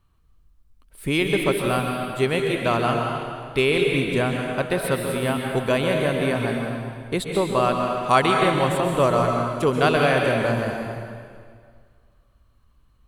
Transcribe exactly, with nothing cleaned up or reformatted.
Field ਫ਼ਸਲਾਂ ਜਿਵੇਂ ਕਿ ਦਾਲ਼ਾਂ, ਤੇਲ ਬੀਜਾਂ ਅਤੇ ਸਬਜ਼ੀਆਂ ਉਗਾਈਆਂ ਜਾਂਦੀਆਂ ਹਨ। ਇਸ ਤੋਂ ਬਾਅਦ ਹਾੜ੍ਹੀ ਦੇ ਮੌਸਮ ਦੌਰਾਨ ਝੋਨਾ ਲਗਾਇਆ ਜਾਂਦਾ ਹੈ।